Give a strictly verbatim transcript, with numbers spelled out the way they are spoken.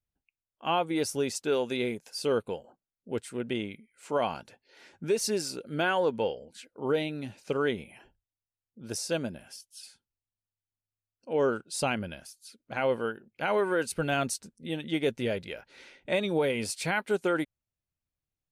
Obviously still the eighth circle, which would be fraud. This is Malibulge, ring three. The Simonists. Or Simonists. However, however it's pronounced, you know, you get the idea. Anyways, chapter thirty.